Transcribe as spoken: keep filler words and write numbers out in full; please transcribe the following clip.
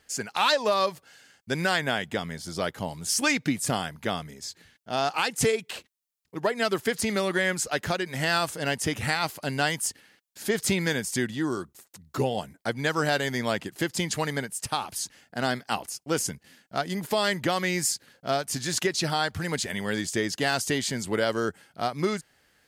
And I love the night-night gummies, as I call them, the sleepy time gummies. Uh, I take, right now they're fifteen milligrams. I cut it in half, and I take half a night. fifteen minutes, dude, you were gone. I've never had anything like it. fifteen, twenty minutes tops, and I'm out. Listen, uh, you can find gummies uh, to just get you high pretty much anywhere these days. Gas stations, whatever. Uh, mood